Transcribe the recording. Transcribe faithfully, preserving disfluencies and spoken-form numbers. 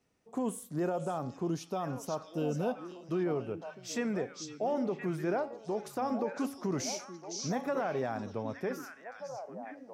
dokuz liradan, kuruştan sattığını duyurdu. Şimdi on dokuz lira doksan dokuz kuruş. Ne kadar yani domates?